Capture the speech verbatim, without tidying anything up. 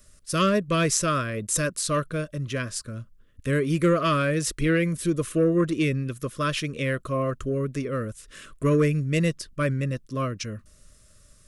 Side by side sat Sarka and Jaska, their eager eyes peering through the forward end of the flashing air car toward the earth, growing minute by minute larger.